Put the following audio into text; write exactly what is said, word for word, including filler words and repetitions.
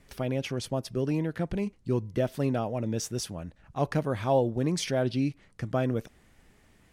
financial responsibility in your company, you'll definitely not want to miss this one. I'll cover how a winning strategy combined with